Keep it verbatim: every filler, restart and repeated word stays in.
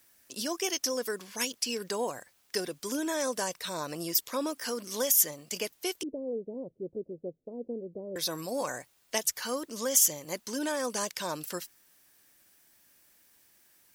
you'll get it delivered right to your door. Go to Blue Nile dot com and use promo code LISTEN to get fifty dollars off your purchase of five hundred dollars or more. That's code LISTEN at Blue Nile dot com for